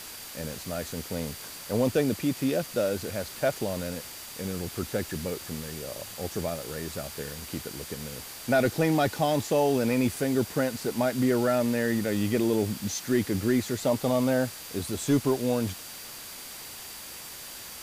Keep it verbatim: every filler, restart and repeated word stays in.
and it's nice and clean. And one thing the P T F does, it has Teflon in it, and it'll protect your boat from the uh, ultraviolet rays out there and keep it looking new. Now, to clean my console and any fingerprints that might be around there, you know, you get a little streak of grease or something on there, is the Super Orange